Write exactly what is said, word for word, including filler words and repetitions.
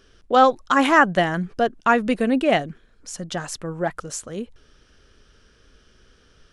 "Well, I had then, but I've begun again," said Jasper recklessly.